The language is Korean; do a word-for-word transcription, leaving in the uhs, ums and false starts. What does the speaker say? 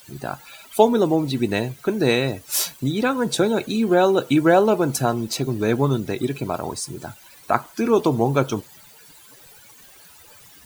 입니다. 포뮬러 모음집이네. 근데 니랑은 전혀 irrele- irrelevant한 책은 왜 보는데 이렇게 말하고 있습니다. 딱 들어도 뭔가 좀